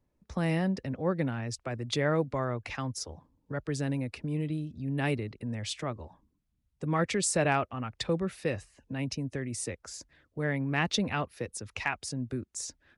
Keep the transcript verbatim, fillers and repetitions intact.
planned and organized by the Jarrow Borough Council, representing a community united in their struggle. The marchers set out on October fifth, nineteen thirty-six, wearing matching outfits of caps and boots,